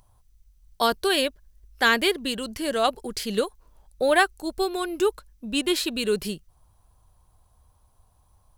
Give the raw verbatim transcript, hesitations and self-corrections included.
অতএব তাঁদের বিরুদ্ধে রব উঠিল, ওঁরা কূপমণ্ডূক বিদেশীবিরোধী